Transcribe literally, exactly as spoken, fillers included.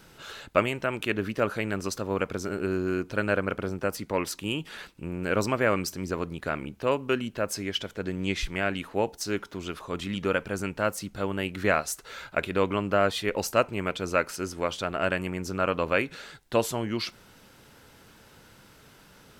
Pamiętam, kiedy Vital Heinen zostawał reprezen- trenerem reprezentacji Polski, rozmawiałem z tymi zawodnikami. To byli tacy jeszcze wtedy nieśmiali chłopcy, którzy wchodzili do reprezentacji pełnej gwiazd. A kiedy ogląda się ostatnie mecze Zaksy, zwłaszcza na arenie międzynarodowej, to są już